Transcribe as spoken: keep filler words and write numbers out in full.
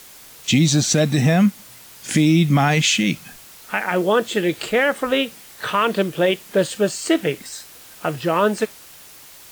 Jesus said to him, "Feed my sheep." I, I want you to carefully contemplate the specifics of John's